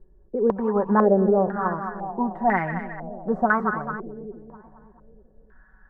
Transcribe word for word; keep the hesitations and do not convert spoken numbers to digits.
It would be what Madame Blanc calls outré, decidedly.